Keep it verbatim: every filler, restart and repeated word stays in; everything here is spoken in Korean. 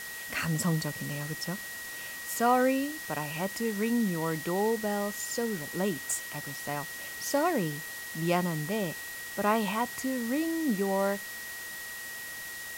감성적이네요, 그렇죠? Sorry, but I had to ring your doorbell so late. 라고 했어요. Sorry, 미안한데, but I had to ring your